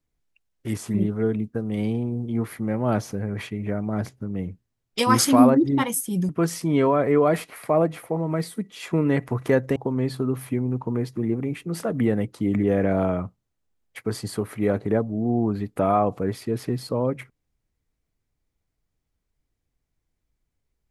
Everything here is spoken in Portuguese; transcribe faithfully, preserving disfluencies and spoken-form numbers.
Esse livro eu li também e o filme é massa, eu achei já massa também. Eu E achei fala muito de, parecido. tipo assim, eu, eu acho que fala de forma mais sutil, né? Porque até o começo do filme, no começo do livro, a gente não sabia, né? Que ele era, tipo assim, sofria aquele abuso e tal. Parecia ser só, tipo,